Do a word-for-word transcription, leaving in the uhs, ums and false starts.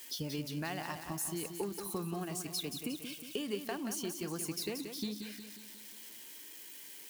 qui avaient du mal à penser autrement la sexualité, et des femmes aussi hétérosexuelles qui